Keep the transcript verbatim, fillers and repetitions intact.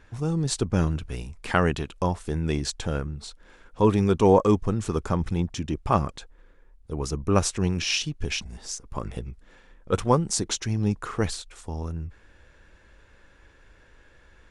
Although Mister Bounderby carried it off in these terms, holding the door open for the company to depart, there was a blustering sheepishness upon him, at once extremely crestfallen.